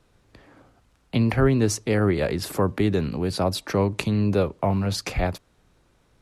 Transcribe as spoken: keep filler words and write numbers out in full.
Entering this area is forbidden without stroking the owner's cat.